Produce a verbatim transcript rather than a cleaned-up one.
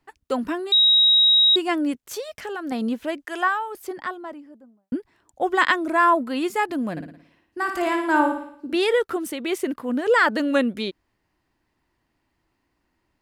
दंफांनि सिगांनि थि खालामनायनिफ्राय गोलावसिन आलमारि होदोंमोन, अब्ला आं राव गैयै जादोंमोन, नाथाय आंनाव बे रोखोमसे बेसेनखौनो लादोंमोन।